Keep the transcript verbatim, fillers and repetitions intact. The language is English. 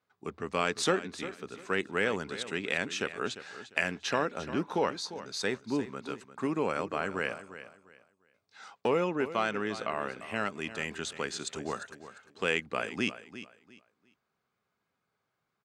would provide certainty for the freight rail industry and shippers and chart a new course in the safe movement of crude oil by rail. Oil refineries are inherently dangerous places to work, plagued by leaks.